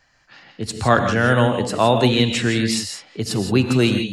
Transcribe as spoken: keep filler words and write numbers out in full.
It's part journal. It's all the entries. It's a weekly